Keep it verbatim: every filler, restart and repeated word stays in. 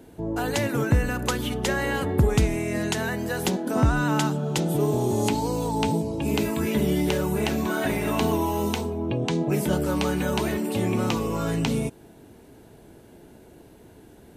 Alelulela panchita ya kwe alanja soka so iwili ya wema yo wisa kama na we mtima wani.